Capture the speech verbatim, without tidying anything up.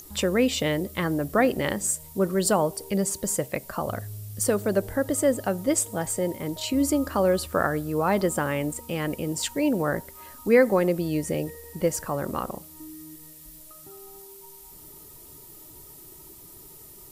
saturation and the brightness would result in a specific color. So for the purposes of this lesson and choosing colors for our U I designs and in screen work, we are going to be using this color model.